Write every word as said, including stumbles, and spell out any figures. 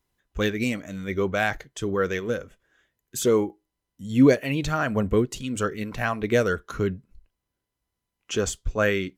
play the game, and then they go back to where they live. So you at any time when both teams are in town together could just play